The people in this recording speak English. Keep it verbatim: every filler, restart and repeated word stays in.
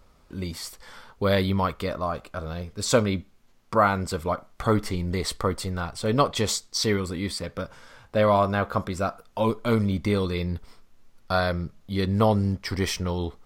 least, where you might get like, I don't know, there's so many brands of like protein this, protein that. So not just cereals that you've said, but there are now companies that o- only deal in um, your non-traditional